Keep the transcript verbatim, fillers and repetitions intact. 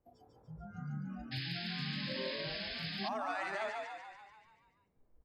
All right, that